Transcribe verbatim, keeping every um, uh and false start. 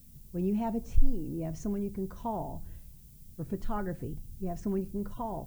When you have a team, you have someone you can call for photography, you have someone you can call